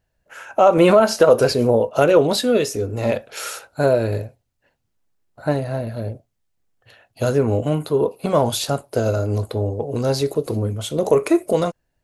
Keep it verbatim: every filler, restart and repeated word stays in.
あ、見ました、私も。あれ面白いですよね。はい。はいはいはい。いや、でも本当、今おっしゃったのと同じこと思いました。だから結構なん